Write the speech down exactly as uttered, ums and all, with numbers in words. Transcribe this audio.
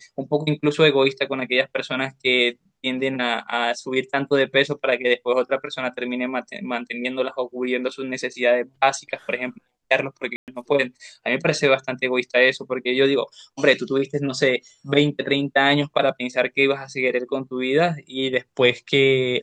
un poco incluso egoísta con aquellas personas que tienden a, a subir tanto de peso para que después otra persona termine mate- manteniéndolas o cubriendo sus necesidades básicas, por ejemplo, limpiarlos porque no pueden. A mí me parece bastante egoísta eso, porque yo digo, hombre, tú tuviste, no sé, veinte treinta años para pensar que ibas a seguir con tu vida y después que